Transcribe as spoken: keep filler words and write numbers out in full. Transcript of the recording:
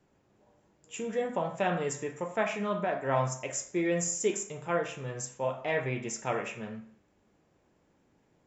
Children from families with professional backgrounds experience six encouragements for every discouragement.